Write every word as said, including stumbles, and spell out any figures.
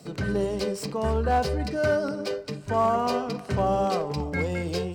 The place called Africa, far, far away.